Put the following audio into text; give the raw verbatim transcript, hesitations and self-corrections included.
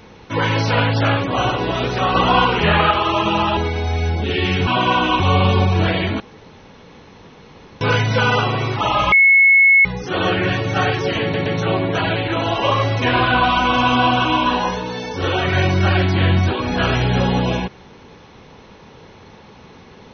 为山山万物照亮，以后为问正好，责任在肩中担忧家，责任在肩中担忧。